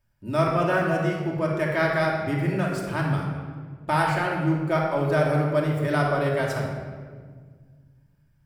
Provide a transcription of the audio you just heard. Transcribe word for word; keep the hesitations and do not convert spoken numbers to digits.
नर्मदा नदी उपत्यकाका विभिन्न स्थानमा पाषाण युगका औजारहरू पनि फेला परेका छन्।